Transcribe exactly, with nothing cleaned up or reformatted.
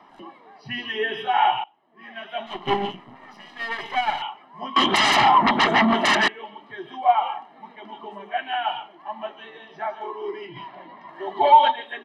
shi ne yasa ni na zan mutum shi ne yasa mutum da mutane yau muke zuwa muke muku magana a matsayin shagorori da kowane